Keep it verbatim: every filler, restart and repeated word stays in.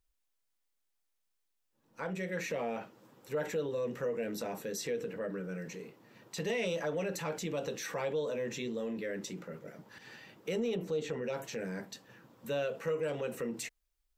I'm Jigar Shah, Director of the Loan Programs Office here at the Department of Energy. Today, I want to talk to you about the Tribal Energy Loan Guarantee Program. In the Inflation Reduction Act, the program went from two